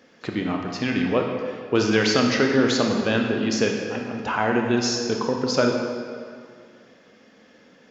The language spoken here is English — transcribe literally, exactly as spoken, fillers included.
could be an opportunity. What was there some trigger or some event that you said, I'm tired of this, the corporate side of it?